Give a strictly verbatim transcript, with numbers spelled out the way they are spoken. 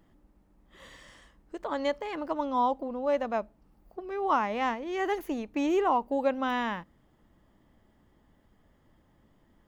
คือตอนเนี้ยเต้มันก็มาง้อกูนะเว้ยแต่แบบกูไม่ไหวอ่ะเหี้ยตั้งสี่ปีที่หลอกกูกันมา